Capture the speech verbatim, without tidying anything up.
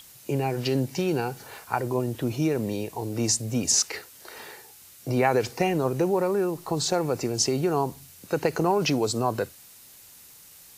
in Argentina are going to hear me on this disc. The other tenor, they were a little conservative and say, you know, the technology was not that